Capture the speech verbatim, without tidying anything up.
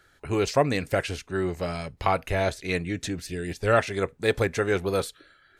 who is from the Infectious Groove uh, podcast and YouTube series. They're actually going to, they played trivias with us